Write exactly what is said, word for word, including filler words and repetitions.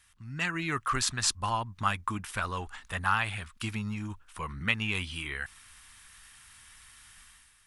Merrier Christmas, Bob, my good fellow, than I have given you for many a year.